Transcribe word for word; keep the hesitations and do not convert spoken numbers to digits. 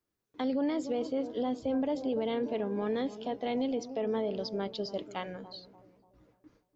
Algunas veces las hembras liberan feromonas que atraen el esperma de los machos cercanos.